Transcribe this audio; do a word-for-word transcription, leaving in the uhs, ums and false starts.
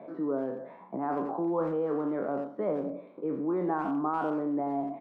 to us and have a cool head when they're upset, if we're not modeling that